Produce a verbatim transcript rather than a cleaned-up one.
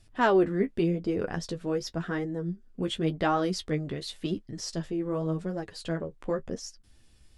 "How would Root Beer do?" asked a voice behind them, which made Dolly spring to his feet and Stuffy roll over like a startled porpoise.